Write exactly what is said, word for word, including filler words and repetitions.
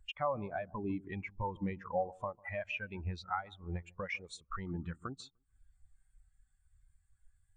Colony, I believe, interposed Major Oliphant, half shutting his eyes with an expression of supreme indifference.